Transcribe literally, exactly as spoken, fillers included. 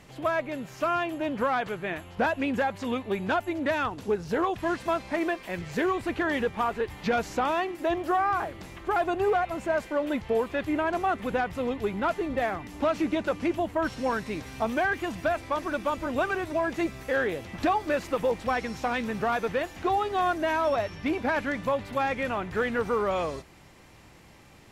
Volkswagen Sign Then Drive event. That means absolutely nothing down with zero first month payment and zero security deposit. Just sign, then drive. Drive a new Atlas S for only four hundred fifty-nine dollars a month with absolutely nothing down. Plus you get the People First warranty, America's best bumper-to-bumper limited warranty, period. Don't miss the Volkswagen Sign Then Drive event going on now at D. Patrick Volkswagen on Green River Road.